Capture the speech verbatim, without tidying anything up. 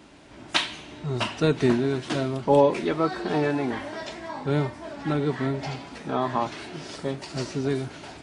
嗯，再点这个下来吧。我要不要看一下那个？不用，那个不用看。然后好，可以，还是这个。